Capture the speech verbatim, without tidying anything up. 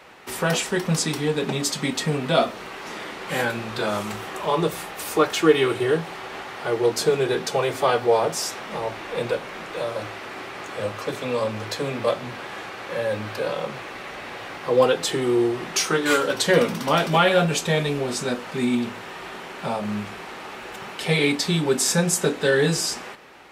Fresh frequency here that needs to be tuned up, and um, on the Flex radio here I will tune it at twenty-five watts. I'll end up uh, you know, clicking on the tune button, and um, I want it to trigger a tune. My, my understanding was that the um, K A T would sense that there is